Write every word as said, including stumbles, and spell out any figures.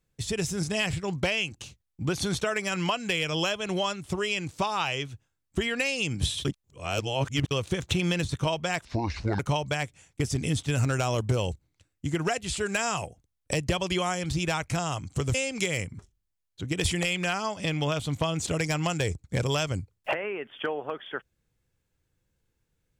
Citizens National Bank. Listen starting on Monday at eleven, one, three, and five for your names. I'll give you fifteen minutes to call back. First one to call back gets an instant one hundred dollars bill. You can register now at W I M Z dot com for the name game. So get us your name now, and we'll have some fun starting on Monday at eleven. Hey, it's Joel Hoekstra.